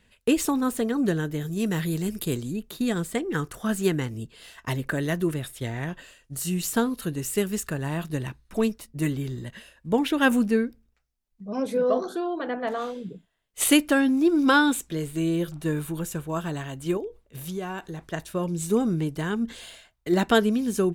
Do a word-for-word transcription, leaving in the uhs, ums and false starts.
et son enseignante de l'an dernier, Marie-Hélène Kelly, qui enseigne en troisième année à l'école Ladauversière du Centre de service scolaire de la Pointe-de-l'Île. Bonjour à vous deux. Bonjour. Bonjour, Madame Lalande. C'est un immense plaisir de vous recevoir à la radio via la plateforme Zoom, mesdames. La pandémie nous a